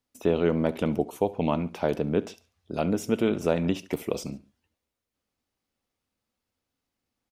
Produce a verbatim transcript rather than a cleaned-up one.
Das Ministerium Mecklenburg-Vorpommern teilte mit, Landesmittel seien nicht geflossen.